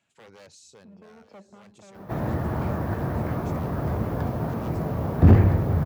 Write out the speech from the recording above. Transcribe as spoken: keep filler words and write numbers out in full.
for this and uh, want to share.